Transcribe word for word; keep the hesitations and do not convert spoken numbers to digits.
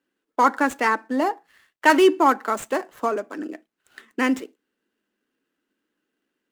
Podcast ஆப்பில் கதை பாட்காஸ்ட்டை ஃபாலோ பண்ணுங்கள். நன்றி.